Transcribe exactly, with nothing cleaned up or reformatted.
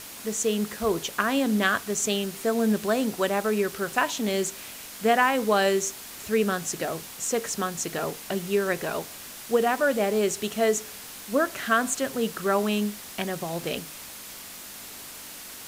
the same coach. I am not the same fill in the blank, whatever your profession is, that I was three months ago, six months ago, a year ago, whatever that is, because we're constantly growing and evolving.